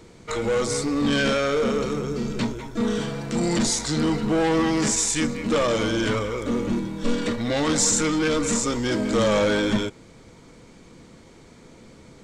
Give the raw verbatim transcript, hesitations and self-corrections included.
Сквозне пусть любовь седая мой след заметает.